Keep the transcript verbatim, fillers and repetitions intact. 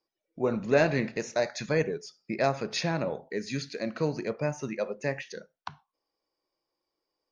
When blending is activated, the alpha channel is used to encode the opacity of a texture.